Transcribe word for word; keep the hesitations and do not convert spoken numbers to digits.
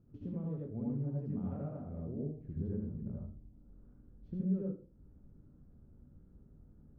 심하게 권유하지 마라라고 규제를 합니다. 심지어